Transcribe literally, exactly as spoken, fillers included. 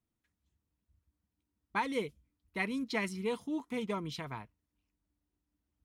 بله، در این جزیره خوک پیدا می شود.